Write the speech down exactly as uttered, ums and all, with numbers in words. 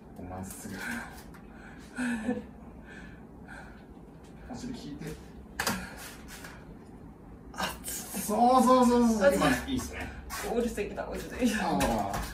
まっすぐお尻引いて、あっそうそうそうそう、今いいっすね。うるせえきた、うるせえきた。